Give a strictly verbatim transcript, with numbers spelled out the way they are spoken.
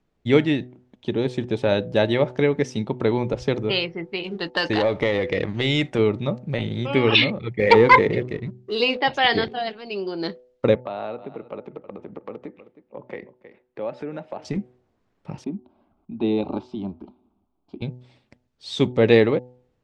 Y oye, quiero decirte, o sea, ya llevas creo que cinco preguntas, ¿cierto? Sí, sí, sí, te Sí, toca. ok, ok. Mi turno, mi turno. Ok, ok, ok. Lista Así para no que saberme ninguna. prepárate, prepárate, prepárate, prepárate. Ok, te voy a hacer una fácil, fácil, de reciente. ¿Sí? Superhéroe